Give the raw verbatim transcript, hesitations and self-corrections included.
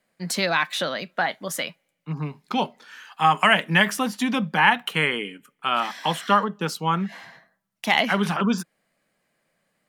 too, actually, but we'll see. Mm-hmm. Cool. Um, all right, next let's do the Bat Cave. Uh, I'll start with this one. Okay. I was I was